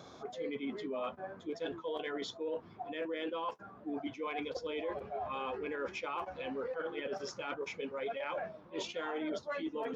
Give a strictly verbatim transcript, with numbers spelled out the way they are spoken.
opportunity to uh, to attend culinary school. And Ed Randolph, who will be joining us later, uh, winner of CHOP, and we're currently at his establishment right now. His charity was to feed loaves